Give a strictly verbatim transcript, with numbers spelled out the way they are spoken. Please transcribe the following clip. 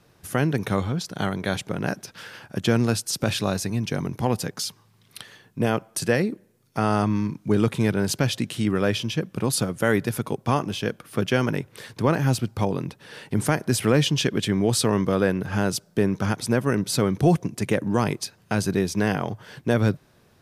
friend and co-host Aaron Gash-Burnett, a journalist specializing in German politics. Now, today, um, we're looking at an especially key relationship, but also a very difficult partnership for Germany, the one it has with Poland. In fact, this relationship between Warsaw and Berlin has been perhaps never so important to get right as it is now. Never